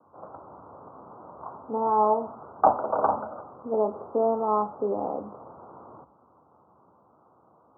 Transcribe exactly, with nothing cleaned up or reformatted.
Now, I'm going to trim off the edge.